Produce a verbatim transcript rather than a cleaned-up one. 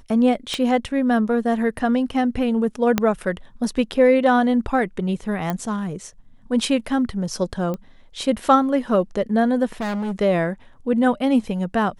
and yet she had to remember that her coming campaign with Lord Rufford must be carried on in part beneath her aunt's eyes. When she had come to Mistletoe, she had fondly hoped that none of the family there would know anything about